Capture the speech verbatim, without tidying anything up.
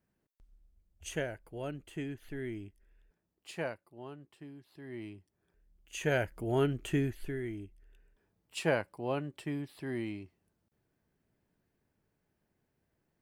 Check, one, two, three. Check, one, two, three. Check, one, two, three. Check, one, two, three.